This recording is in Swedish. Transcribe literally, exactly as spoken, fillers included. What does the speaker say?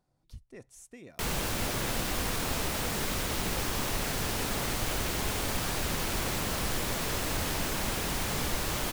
Riktigt stel.